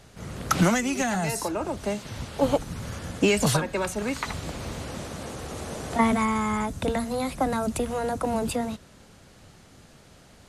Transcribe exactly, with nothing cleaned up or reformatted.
No me digas. ¿Cambia de color o qué? ¿Y eso o para sea... qué va a servir? Para que los niños con autismo no convulsionen.